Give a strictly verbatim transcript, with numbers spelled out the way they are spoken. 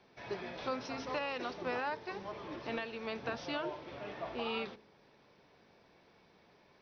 Consiste en hospedaje, en alimentación y